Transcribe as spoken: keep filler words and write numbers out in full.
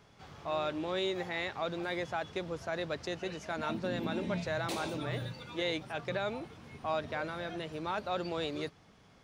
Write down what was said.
और मोइन हैं और उनके साथ के बहुत सारे बच्चे थे जिसका नाम तो नहीं मालूम पर चेहरा मालूम है। ये अकरम और क्या नाम है अपने हिमात और मोइन, ये